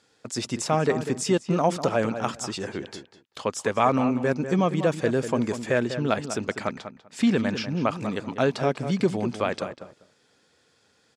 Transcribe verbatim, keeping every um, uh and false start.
hat sich die Zahl der Infizierten auf dreiundachtzig erhöht. Trotz der Warnungen werden immer wieder Fälle von gefährlichem Leichtsinn bekannt. Viele Menschen machen in ihrem Alltag wie gewohnt weiter.